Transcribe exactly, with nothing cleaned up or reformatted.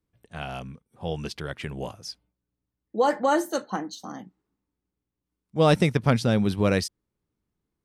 um, whole misdirection was. What was the punchline? Well, I think the punchline was what I